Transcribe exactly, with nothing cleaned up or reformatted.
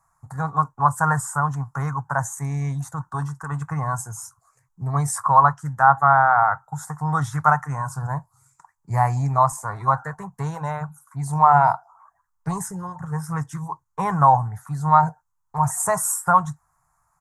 uma seleção de emprego para ser instrutor de trabalho de crianças, numa escola que dava curso de tecnologia para crianças, né? E aí, nossa, eu até tentei, né? Fiz uma... Pense num processo seletivo enorme. Fiz uma, uma sessão de